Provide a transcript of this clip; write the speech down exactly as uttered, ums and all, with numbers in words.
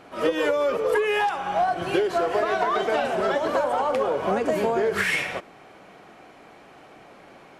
Deixa, vai. Como é que foi?